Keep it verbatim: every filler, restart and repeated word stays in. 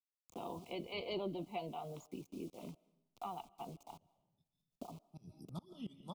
So it, it, it'll depend on the species and all that fun stuff. So. Not only, not